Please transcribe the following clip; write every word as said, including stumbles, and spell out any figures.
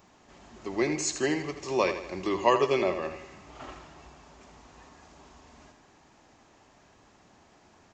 The wind screamed with delight and blew harder than ever.